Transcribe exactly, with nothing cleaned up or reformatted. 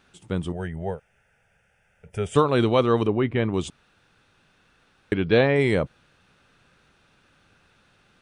Depends on where you were. But, uh, certainly the weather over the weekend was today. Uh,